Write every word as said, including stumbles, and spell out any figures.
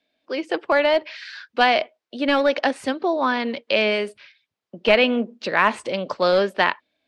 Supported, but, you know, like, a simple one is getting dressed in clothes that